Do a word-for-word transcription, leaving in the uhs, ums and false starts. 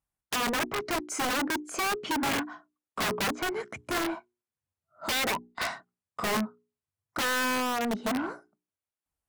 あなたとつなぐ地域はここじゃなくて、ほら、こ、こうよ。